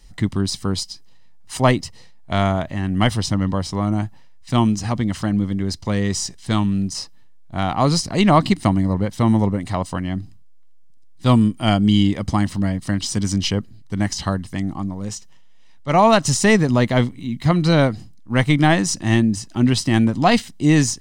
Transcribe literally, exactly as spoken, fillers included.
Cooper's first flight, uh, and my first time in Barcelona. Filmed helping a friend move into his place. Filmed, uh, I'll just, you know, I'll keep filming a little bit. Film a little bit in California. Film uh, me applying for my French citizenship, the next hard thing on the list. But all that to say that, like, I've come to recognize and understand that life is